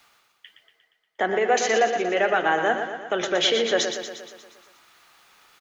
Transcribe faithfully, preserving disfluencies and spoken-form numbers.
També va ser la primera vegada que els vaixells